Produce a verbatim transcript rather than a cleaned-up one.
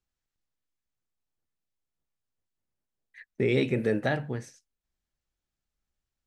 Sí, hay que intentar, pues.